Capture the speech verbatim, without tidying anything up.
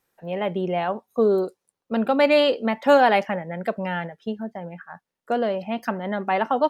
อันนี้แหละดีแล้วคือมันก็ไม่ได้ matter อะไรขนาดนั้นกับงานอ่ะพี่เข้าใจไหมคะก็เลยให้คำแนะนำไปแล้วเขาก็